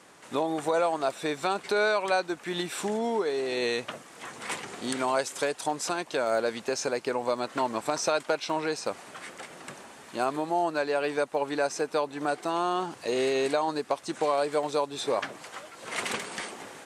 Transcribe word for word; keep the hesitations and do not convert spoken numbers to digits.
Donc voilà, on a fait vingt heures là depuis Lifou et il en resterait trente-cinq à la vitesse à laquelle on va maintenant. Mais enfin, ça n'arrête pas de changer ça. Il y a un moment, on allait arriver à Port-Vila à sept heures du matin et là, on est parti pour arriver à onze heures du soir.